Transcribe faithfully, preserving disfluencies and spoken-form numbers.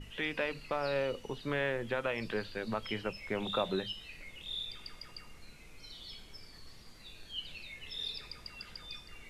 Tree type का है, उसमें ज़्यादा इंटरेस्ट है बाकी सब के मुकाबले।